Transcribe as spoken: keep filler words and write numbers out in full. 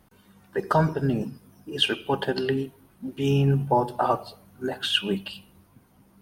The company is reportedly being bought out next week.